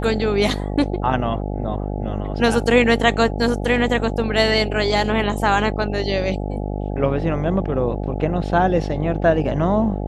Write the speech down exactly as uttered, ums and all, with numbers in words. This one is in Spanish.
con lluvia. Ah, no, no, no, no. O sea, nosotros, y nuestra, nosotros y nuestra costumbre de enrollarnos en la sábana cuando llueve. Los vecinos, mi amor, pero ¿por qué no sale, señor tal? Y que, no,